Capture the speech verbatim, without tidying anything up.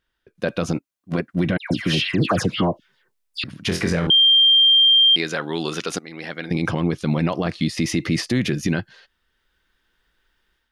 that doesn't, we, we don't give a shit. Like it's not just because our is our rulers, it doesn't mean we have anything in common with them. We're not like you C C P stooges, you know?